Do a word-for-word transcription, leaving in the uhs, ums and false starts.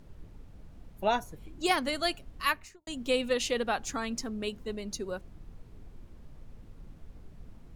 philosophy. Yeah, they like actually gave a shit about trying to make them into a